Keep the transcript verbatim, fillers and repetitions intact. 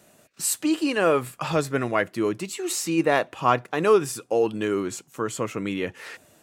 Speaking of husband and wife duo, did you see that pod? I know this is old news for social media.